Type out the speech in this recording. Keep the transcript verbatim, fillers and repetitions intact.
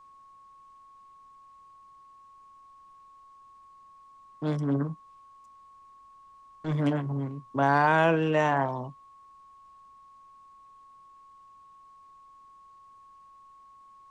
Ujú, ujú, ujú. Vale.